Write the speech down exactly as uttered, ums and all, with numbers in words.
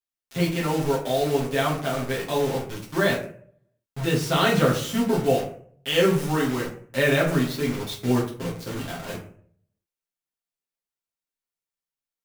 taken over all of downtown, all of the Strip. The signs are Super Bowl everywhere at every single sports book somehow.